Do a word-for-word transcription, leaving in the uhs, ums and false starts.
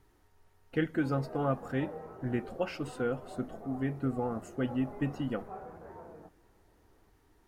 Quelques instants après, les trois chasseurs se trouvaient devant un foyer pétillant.